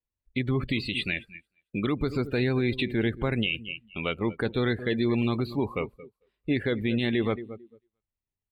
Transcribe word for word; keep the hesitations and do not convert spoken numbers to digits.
и двухтысячных. Группа состояла из четверых парней, вокруг которых ходило много слухов. Их обвиняли в...